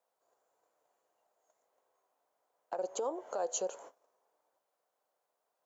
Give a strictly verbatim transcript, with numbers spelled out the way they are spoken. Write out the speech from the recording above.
артем качер